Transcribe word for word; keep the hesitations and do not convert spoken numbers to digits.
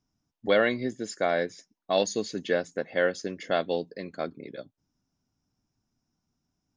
Wearing his disguise also suggests that Harrison traveled incognito.